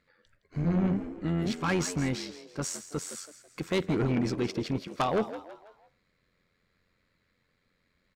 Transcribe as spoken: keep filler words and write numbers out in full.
Hm, ich weiß nicht. Das, das gefällt mir irgendwie nicht so richtig. Und ich war auch